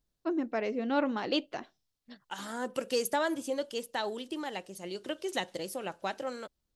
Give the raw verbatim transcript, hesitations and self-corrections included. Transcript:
Pues me pareció normalita. Ah, porque estaban diciendo que esta última, la que salió, creo que es la tres o la cuatro, ¿no?